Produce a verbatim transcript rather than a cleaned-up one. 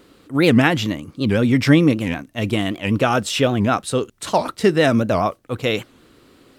reimagining, you know, you're dreaming again, again, and God's showing up. So talk to them about, okay,